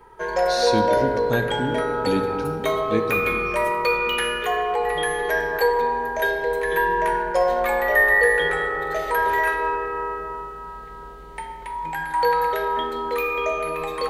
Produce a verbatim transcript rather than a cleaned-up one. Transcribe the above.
Ce groupe inclut les tous les tambours.